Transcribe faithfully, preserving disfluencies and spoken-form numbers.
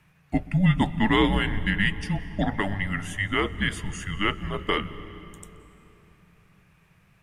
Obtuvo el doctorado en Derecho por la universidad de su ciudad natal.